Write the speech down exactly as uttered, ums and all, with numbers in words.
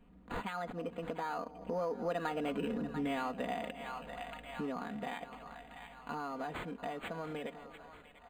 challenge me to think about, well, what am I going to do now that, you know, I'm back? Um, as, as someone made a